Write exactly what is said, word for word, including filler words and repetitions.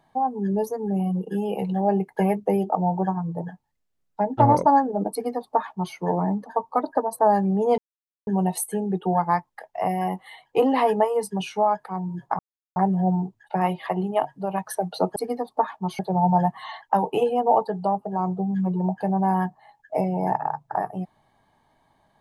طبعا لازم يعني ايه اللي هو الاجتهاد ده يبقى موجود عندنا. فانت اه. مثلا لما تيجي تفتح مشروع، انت فكرت مثلا مين المنافسين بتوعك؟ آه ايه اللي هيميز مشروعك عن عنهم فهيخليني اقدر اكسب بسرعة؟ تيجي تفتح مشروع العملاء، او ايه هي نقط الضعف اللي عندهم اللي ممكن انا آه